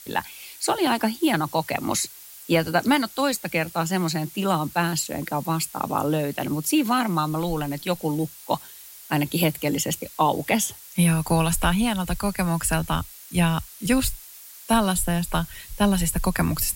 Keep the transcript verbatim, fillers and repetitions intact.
Se oli aika hieno kokemus. Ja tota, mä en ole toista kertaa semmoiseen tilaan päässyt, enkä ole vastaavaa löytänyt. Mutta siinä varmaan mä luulen, että joku lukko ainakin hetkellisesti aukesi. Joo, kuulostaa hienolta kokemukselta. Ja just tällaisista, tällaisista kokemuksista